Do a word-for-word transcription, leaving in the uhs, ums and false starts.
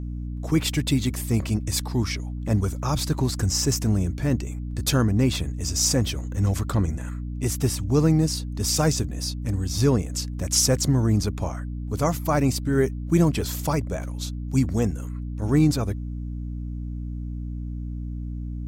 Quick strategic thinking is crucial, and with obstacles consistently impending, determination is essential in overcoming them. It's this willingness, decisiveness, and resilience that sets Marines apart. With our fighting spirit, we don't just fight battles, we win them. Marines are the